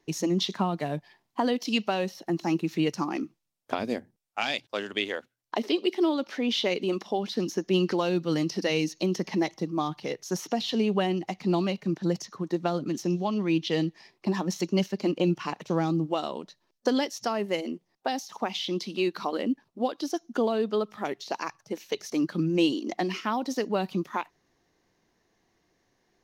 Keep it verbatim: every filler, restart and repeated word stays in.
Jason in Chicago. Hello to you both, and thank you for your time. Hi there. Hi, pleasure to be here. I think we can all appreciate the importance of being global in today's interconnected markets, especially when economic and political developments in one region can have a significant impact around the world. So let's dive in. First question to you, Colin. What does a global approach to active fixed income mean, and how does it work in practice?